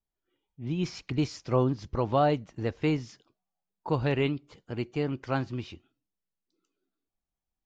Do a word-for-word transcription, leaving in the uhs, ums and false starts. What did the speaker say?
These klystrons provide the phase-coherent return transmission.